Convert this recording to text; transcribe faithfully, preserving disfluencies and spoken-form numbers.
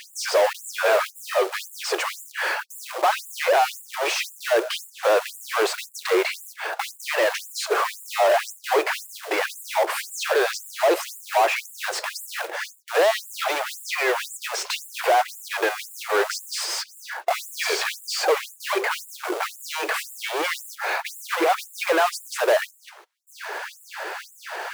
So, uh, situation. But uh, we should uh, keep uh, the person dating candidates who are boycotting the N F L for this life in Washington, Wisconsin. Then the year just drafted in for so boycott the league for years. We have to take announcements today.